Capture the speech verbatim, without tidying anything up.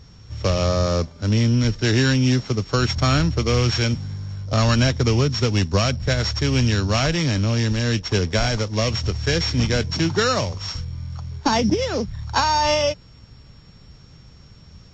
Uh, I mean, if they're hearing you for the first time, for those in our neck of the woods that we broadcast to in your riding, I know you're married to a guy that loves to fish, and you got two girls. I do. I...